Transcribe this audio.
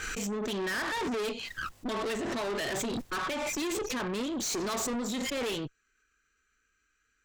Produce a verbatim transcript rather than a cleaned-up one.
não tem nada a ver uma coisa com a outra. Assim, até fisicamente nós somos diferentes.